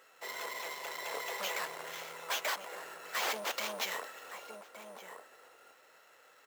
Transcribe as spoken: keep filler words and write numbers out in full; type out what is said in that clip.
Wake up, wake up, I think danger, I think danger.